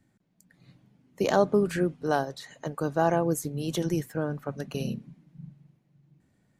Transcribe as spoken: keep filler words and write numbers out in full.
The elbow drew blood and Guevara was immediately thrown from the game.